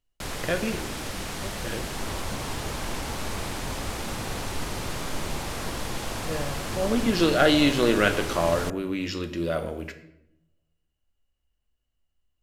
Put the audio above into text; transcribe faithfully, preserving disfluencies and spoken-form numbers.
Heavy? Okay. Yeah. Well, we usually, I usually rent a car, and we, we usually do that when we